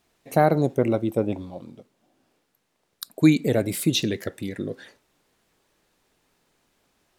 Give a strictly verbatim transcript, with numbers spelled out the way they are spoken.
carne per la vita del mondo. Qui era difficile capirlo.